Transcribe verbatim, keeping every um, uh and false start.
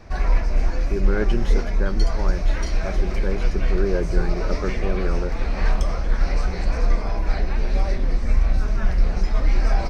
The emergence of stemmed points has been traced to Korea during the Upper Paleolithic.